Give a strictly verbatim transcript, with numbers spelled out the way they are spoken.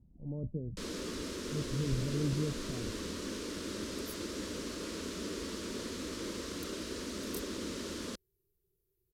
motive with his religious faith.